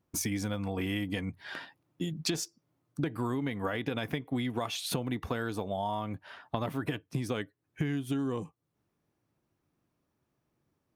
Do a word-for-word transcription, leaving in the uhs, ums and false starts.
season in the league, and just the grooming, right? And I think we rushed so many players along. I'll never forget, he's like, hey, is there a